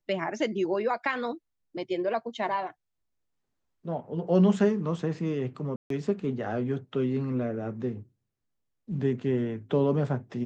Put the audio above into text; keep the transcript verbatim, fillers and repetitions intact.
despejarse, digo yo acá, ¿no? Metiendo la cucharada. No, o, o no sé, no sé si es como tú dices que ya yo estoy en la edad de, de que todo me fastidia.